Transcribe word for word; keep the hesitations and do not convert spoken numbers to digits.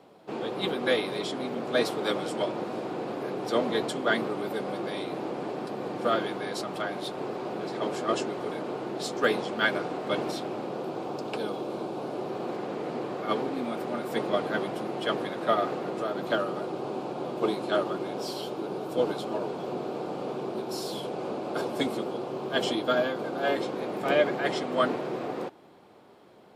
But even they, they should be in place for them as well. And don't get too angry with them when they drive in there sometimes. How, how should we put it? A strange manner. But, you know, I wouldn't even want to think about having to jump in a car and drive a caravan. Or putting a caravan in. It's, the thought is horrible. It's unthinkable. Actually, if I, if I actually, if I actually want